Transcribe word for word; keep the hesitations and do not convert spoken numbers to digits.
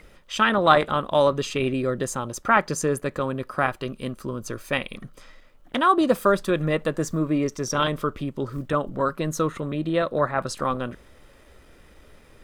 shine a light on all of the shady or dishonest practices that go into crafting influencer fame. And I'll be the first to admit that this movie is designed for people who don't work in social media or have a strong understanding